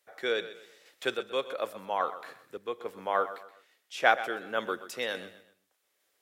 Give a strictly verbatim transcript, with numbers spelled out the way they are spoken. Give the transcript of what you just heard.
could, to the book of Mark, the book of Mark, chapter number ten.